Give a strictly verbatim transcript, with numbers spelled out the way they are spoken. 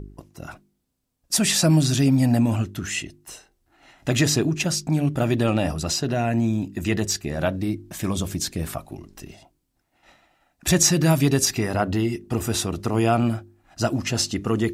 Ota. Což samozřejmě nemohl tušit. Takže se účastnil pravidelného zasedání vědecké rady filozofické fakulty. Předseda vědecké rady, profesor Trojan, za účasti proděkana